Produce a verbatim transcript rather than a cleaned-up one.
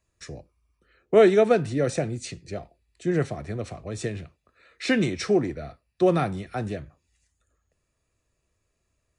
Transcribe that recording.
说，我有一个问题要向你请教，军事法庭的法官先生，是你处理的多纳尼案件吗？